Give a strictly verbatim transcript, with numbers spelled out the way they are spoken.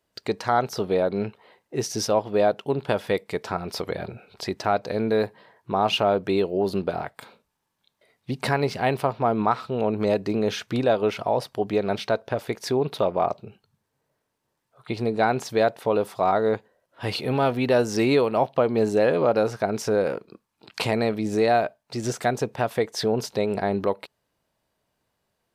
getan zu werden, ist es auch wert, unperfekt getan zu werden. Zitat Ende, Marshall B. Rosenberg. Wie kann ich einfach mal machen und mehr Dinge spielerisch ausprobieren, anstatt Perfektion zu erwarten? Wirklich eine ganz wertvolle Frage, weil ich immer wieder sehe und auch bei mir selber das Ganze kenne, wie sehr dieses ganze Perfektionsdenken einen blockiert.